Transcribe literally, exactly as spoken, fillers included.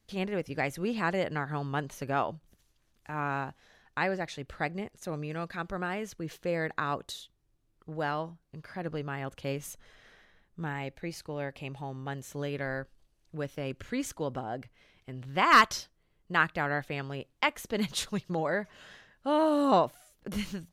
candid with you guys. We had it in our home months ago. Uh, I was actually pregnant, so immunocompromised. We fared out well, incredibly mild case. My preschooler came home months later with a preschool bug, and that knocked out our family exponentially more. Oh,